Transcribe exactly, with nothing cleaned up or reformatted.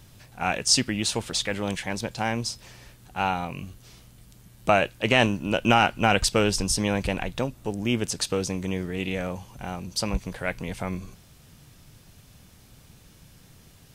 Uh, it's super useful for scheduling transmit times. Um, but again, n not not exposed in Simulink, and I don't believe it's exposed in G N U Radio. Um, someone can correct me if I'm